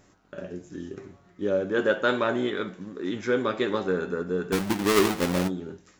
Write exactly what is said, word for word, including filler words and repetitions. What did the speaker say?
I see ya because that time money insurance market was the the the big world for money lah